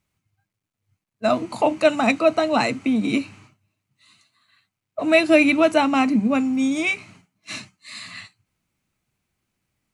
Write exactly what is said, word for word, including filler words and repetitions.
แล้วคบกันมาก็ตั้งหลายปีก็ไม่เคยคิดว่าจะมาถึงวันนี้